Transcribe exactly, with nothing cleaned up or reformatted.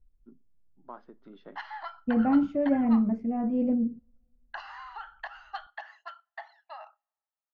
bahsettiğin şey. Ya ben şöyle hani mesela diyelim